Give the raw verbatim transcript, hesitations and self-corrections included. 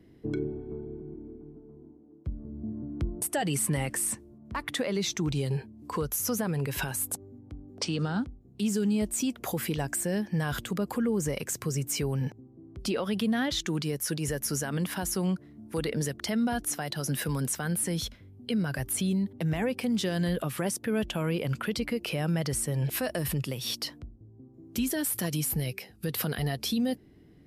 Study Snacks. Aktuelle Studien, kurz zusammengefasst. Thema: Isoniazid-Prophylaxe nach Tuberkulose-Exposition. Die Originalstudie zu dieser Zusammenfassung wurde im September zweitausendfünfundzwanzig im Magazin American Journal of Respiratory and Critical Care Medicine veröffentlicht. Dieser Study Snack wird von einer Team